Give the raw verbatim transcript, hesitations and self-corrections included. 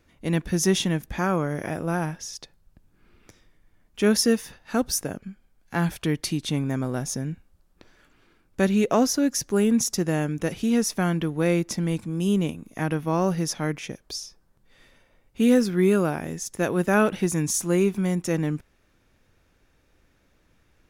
in a position of power at last. Joseph helps them after teaching them a lesson, but he also explains to them that he has found a way to make meaning out of all his hardships. He has realized that without his enslavement and imp-